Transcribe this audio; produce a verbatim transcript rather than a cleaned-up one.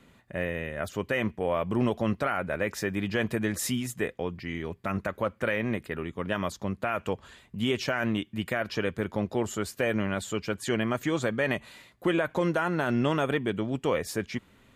eh, a suo tempo a Bruno Contrada, l'ex dirigente del SISDE, oggi ottantaquattrenne, che lo ricordiamo ha scontato dieci anni di carcere per concorso esterno in un'associazione mafiosa. Ebbene, quella condanna non avrebbe dovuto esserci.